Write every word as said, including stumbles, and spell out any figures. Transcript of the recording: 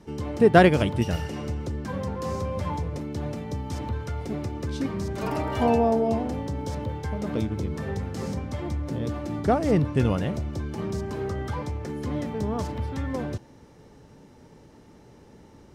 って誰かが言ってたな。こっち側はなんかいるね。えー、岩塩ってのはね、成分は普通の